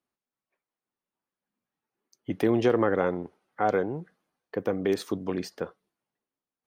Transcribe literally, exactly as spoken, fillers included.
I té un germà gran, Aaron, que també és futbolista.